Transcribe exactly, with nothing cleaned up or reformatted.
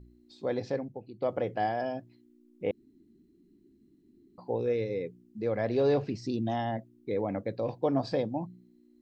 suele ser un poquito apretada, eh, de, de horario de oficina, que bueno, que todos conocemos,